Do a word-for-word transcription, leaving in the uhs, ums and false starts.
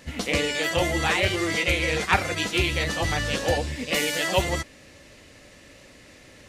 이렇게 소나의 불길을 아름이 지게 소마치고 이렇게 소문